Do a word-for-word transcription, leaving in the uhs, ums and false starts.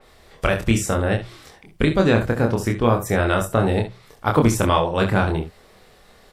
predpísané. V prípade, ak takáto situácia nastane, ako by sa mal lekárniť?